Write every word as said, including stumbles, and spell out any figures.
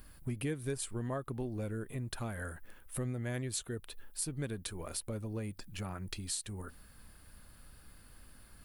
We give this remarkable letter entire from the manuscript submitted to us by the late John T. Stewart.